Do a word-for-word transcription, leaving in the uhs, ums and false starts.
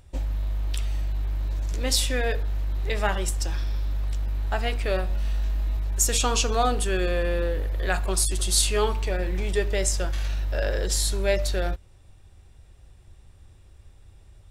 Monsieur Évariste, avec euh, ce changement de la Constitution que l'U D P S euh, souhaite